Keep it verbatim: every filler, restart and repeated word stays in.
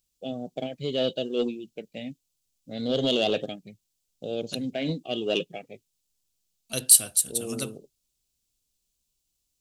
पराठे ज़्यादातर लोग यूज करते हैं, नॉर्मल वाले पराठे, और सम टाइम आलू वाले पराठे। अच्छा अच्छा अच्छा, मतलब तो